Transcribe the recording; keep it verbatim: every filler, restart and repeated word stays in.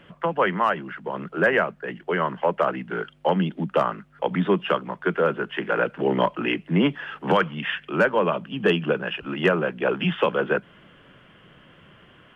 Tavaly májusban lejárt egy olyan határidő, ami után a bizottságnak kötelezettsége lett volna lépni, vagyis legalább ideiglenes jelleggel visszavezet